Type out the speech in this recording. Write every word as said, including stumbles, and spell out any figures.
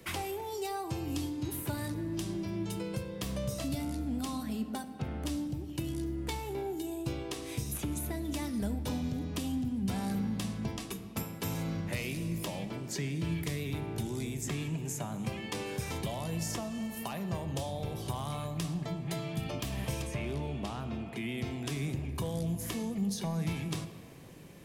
自己背精神，內心快樂無限。朝晚眷戀共歡聚。